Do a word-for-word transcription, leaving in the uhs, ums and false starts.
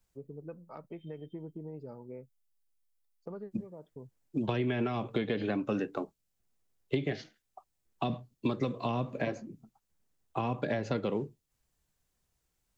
तो मतलब आप एक नेगेटिविटी में ही जाओगे। समझ रहे हो बात को? भाई मैं ना आपको एक एग्जांपल देता हूँ, ठीक है? अब मतलब आप ऐस, आप ऐसा करो